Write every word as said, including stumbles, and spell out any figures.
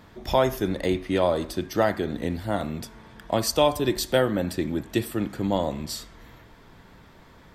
Python A P I to Dragon in hand, I started experimenting with different commands.